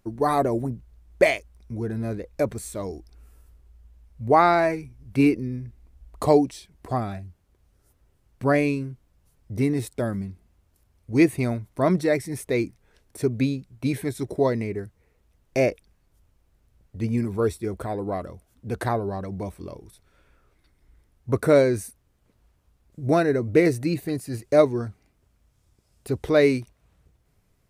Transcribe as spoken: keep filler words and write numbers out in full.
Rado, we back with another episode. Why didn't Coach Prime bring Dennis Thurman with him from Jackson State to be defensive coordinator at the University of Colorado, the Colorado Buffaloes? Because one of the best defenses ever to play